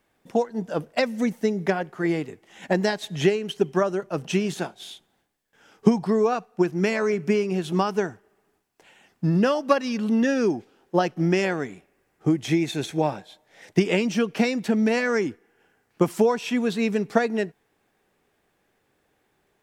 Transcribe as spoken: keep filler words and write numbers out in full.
important of everything God created. And that's James, the brother of Jesus, who grew up with Mary being his mother. Nobody knew like Mary who Jesus was. The angel came to Mary before she was even pregnant